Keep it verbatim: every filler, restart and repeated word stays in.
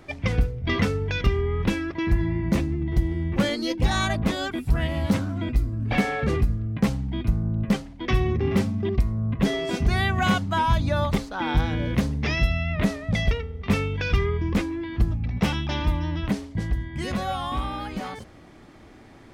When you got a good friend, stay right by your side. Give her all your